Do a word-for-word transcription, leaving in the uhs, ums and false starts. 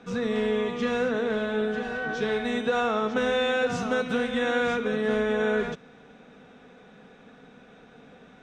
شنیدم اسم تو گریه